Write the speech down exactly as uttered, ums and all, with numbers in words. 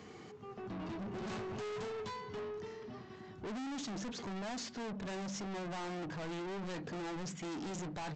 U današnjem Srpskom mostu prenosimo vam kao i uvek novosti iz